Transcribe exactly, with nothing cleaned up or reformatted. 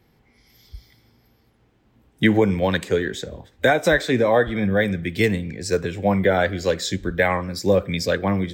you wouldn't want to kill yourself. That's actually the argument right in the beginning, is that there's one guy who's like super down on his luck, and he's like, why don't we